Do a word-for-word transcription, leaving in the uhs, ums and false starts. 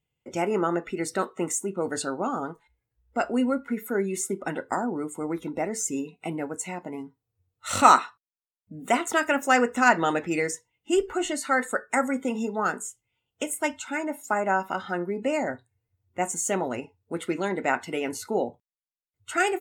Daddy and Mama Peters don't think sleepovers are wrong, but we would prefer you sleep under our roof where we can better see and know what's happening. Ha! That's not going to fly with Todd, Mama Peters. He pushes hard for everything he wants. It's like trying to fight off a hungry bear. That's a simile, which we learned about today in school. Trying to